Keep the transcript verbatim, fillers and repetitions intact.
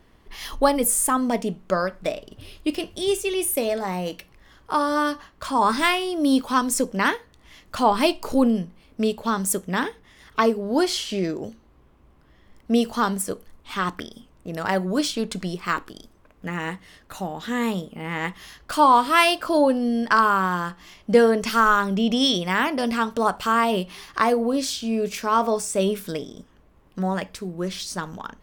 When it's somebody's birthday, you can easily say like เอ่อขอให้มีความสุขนะขอให้คุณมีความสุขนะ I wish you มีความสุข happy you know I wish you to be happy นะคะขอให้นะคะขอให้คุณอ่าเดินทางดีๆนะเดินทางปลอดภัย I wish you travel safely more like to wish someone